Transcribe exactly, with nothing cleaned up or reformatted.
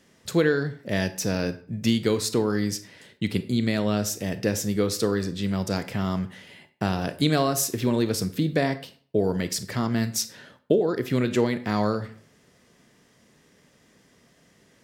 Twitter at uh, D Ghost Stories. You can email us at destiny ghost stories at gmail dot com. Uh, email us if you want to leave us some feedback or make some comments, or if you want to join our